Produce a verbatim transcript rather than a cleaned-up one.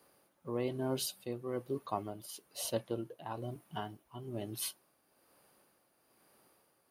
Rayner's favorable comments settled Allen and Unwin's.